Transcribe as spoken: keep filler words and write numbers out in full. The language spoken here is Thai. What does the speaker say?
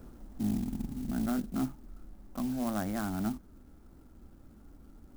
อืมมันก็เนาะต้องโทรหลายอย่างอะเนาะ